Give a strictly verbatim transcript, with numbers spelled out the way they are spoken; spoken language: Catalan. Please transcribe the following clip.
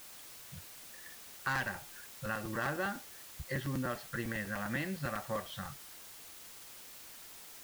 Ara, la durada és un dels primers elements de la força.